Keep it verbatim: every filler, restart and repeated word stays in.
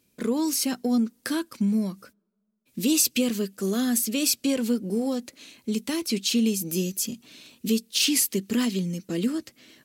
Ролся он как мог. Весь первый класс, весь первый год летать учились дети, ведь чистый правильный полет